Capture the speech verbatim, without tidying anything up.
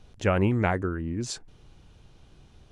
Johnny Magarese,